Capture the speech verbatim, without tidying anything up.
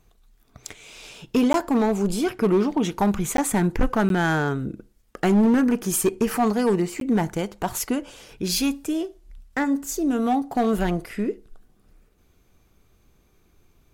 Et là, comment vous dire que le jour où j'ai compris ça, c'est un peu comme un, un immeuble qui s'est effondré au-dessus de ma tête parce que j'étais intimement convaincue